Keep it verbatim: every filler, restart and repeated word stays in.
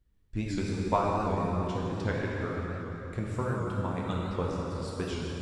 Pieces of bioluminescence detected her, confirmed my unpleasant suspicion.